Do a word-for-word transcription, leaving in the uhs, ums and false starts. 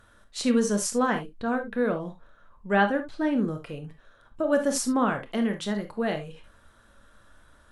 She was a slight, dark girl, rather plain-looking, but with a smart, energetic way.